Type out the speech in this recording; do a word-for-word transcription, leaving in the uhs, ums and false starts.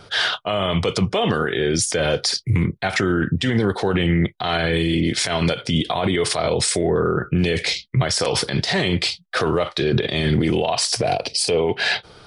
Um, but the bummer is that after doing the recording, I found that the audio file for Nick, myself, and Tank corrupted, and we lost that. So